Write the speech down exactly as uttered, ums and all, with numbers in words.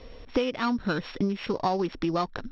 Stay at Elmhurst and you shall always be welcome.